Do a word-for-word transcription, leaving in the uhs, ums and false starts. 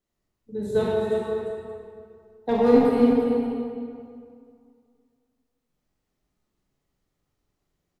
بالظبط. طب وانتي؟